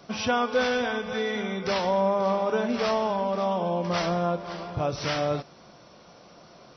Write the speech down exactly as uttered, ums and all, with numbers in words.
شب دیدار یار آمد پس از